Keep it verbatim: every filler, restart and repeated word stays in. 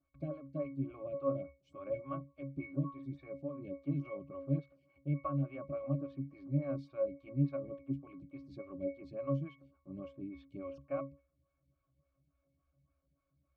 επτά λεπτά η κιλοβατόρα στο ρεύμα, επιδότηση σε εφόδια και ζωοτροφές, επαναδιαπραγμάτευση της νέας κοινής αγροτικής πολιτικής της Ευρωπαϊκής Ένωσης, γνωστής και ως ΚΑΠ,